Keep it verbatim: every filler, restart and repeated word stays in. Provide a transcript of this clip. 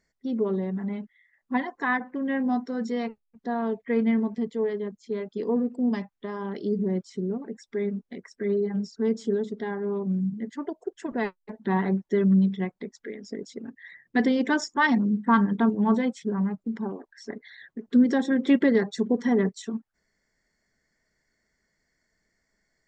কি বলে মানে, হয় না কার্টুনের মতো যে একটা ট্রেনের মধ্যে চড়ে যাচ্ছি আর কি, ওরকম একটা ই হয়েছিল, এক্সপেরিয়েন্স হয়েছিল। সেটা আরো উম, ছোট, খুব ছোট একটা এক দেড় মিনিটের একটা এক্সপিরিয়েন্স হয়েছিল, but it was fine, fun, এটা মজাই ছিল, আমার খুব ভালো লাগছে। তুমি তো আসলে ট্রিপে যাচ্ছো, কোথায় যাচ্ছো?